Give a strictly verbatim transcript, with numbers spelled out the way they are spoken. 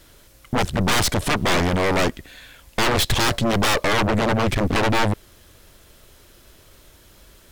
with Nebraska football, you know, like always talking about, oh, we're going to be competitive.